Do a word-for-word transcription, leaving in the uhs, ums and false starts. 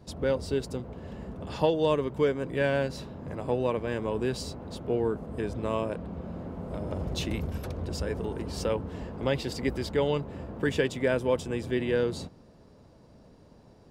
belt system, a whole lot of equipment, guys, and a whole lot of ammo. This sport is not uh, cheap, to say the least. So I'm anxious to get this going. Appreciate you guys watching these videos.